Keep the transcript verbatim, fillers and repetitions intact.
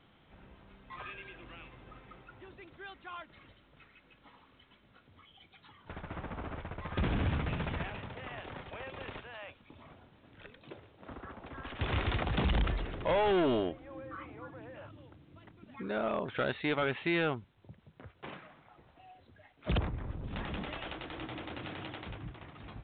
Enemies around. Using drill charge. Oh! No, I'm trying to see if I can see him.